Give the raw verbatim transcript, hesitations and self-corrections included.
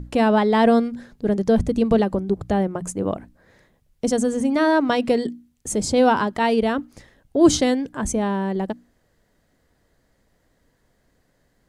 que avalaron durante todo este tiempo la conducta de Max de Boer. Ella es asesinada, Michael se lleva a Kyra, huyen hacia la casa.